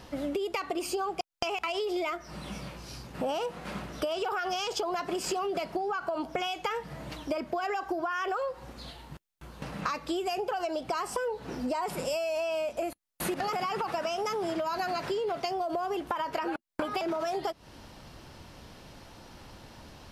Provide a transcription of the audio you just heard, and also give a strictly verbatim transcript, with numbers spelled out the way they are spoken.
maldita prisión que es la isla, ¿eh? Que ellos han hecho una prisión de Cuba completa, del pueblo cubano, aquí dentro de mi casa. Ya eh, eh, si van a hacer algo, que vengan y lo hagan aquí. No tengo móvil para transmitir el momento.